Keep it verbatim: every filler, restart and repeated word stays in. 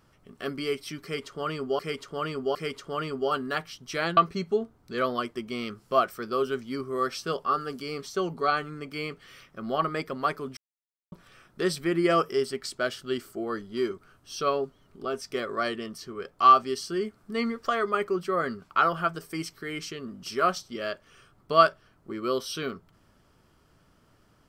In N B A two K twenty-one, K twenty-one, K twenty-one Next Gen, some people, they don't like the game. But for those of you who are still on the game, still grinding the game, and want to make a Michael Jordan, this video is especially for you. So let's get right into it. Obviously, name your player Michael Jordan. I don't have the face creation just yet, but we will soon.